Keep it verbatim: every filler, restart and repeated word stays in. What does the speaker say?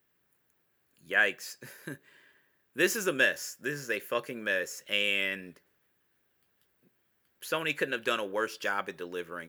Yikes. This is a miss. This is a fucking miss. And Sony couldn't have done a worse job at delivering.